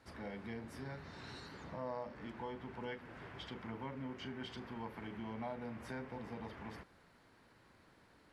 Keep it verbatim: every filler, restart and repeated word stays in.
агенция а, и който проект ще превърне училището в регионален център за разпространение